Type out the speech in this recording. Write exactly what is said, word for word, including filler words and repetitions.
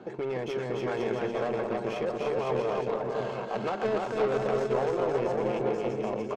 их меняющих сознание занимает существ мало. Однако это основано на изменении состава.